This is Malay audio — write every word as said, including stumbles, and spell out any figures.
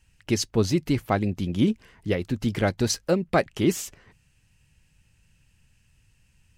Kes positif paling tinggi iaitu tiga ratus empat kes